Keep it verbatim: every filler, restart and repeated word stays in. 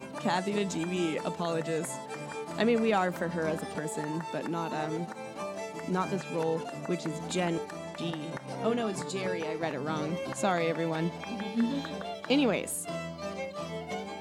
Kathy the G B apologist. I mean, we are for her as a person, but not um, not this role, which is Jen G. Oh no, it's Jerry. I read it wrong. Sorry, everyone. Anyways.